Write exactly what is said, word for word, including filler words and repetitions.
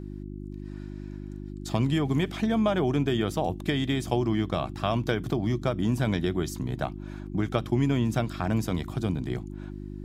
전기요금이 팔 년 만에 오른 데 이어서 업계 일 위 서울우유가 다음 달부터 우유값 인상을 예고했습니다. 물가 도미노 인상 가능성이 커졌는데요.